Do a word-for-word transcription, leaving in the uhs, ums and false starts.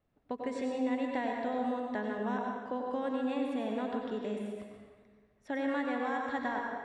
牧師になりたいと思ったのは高校にねん生の時です。それまではただ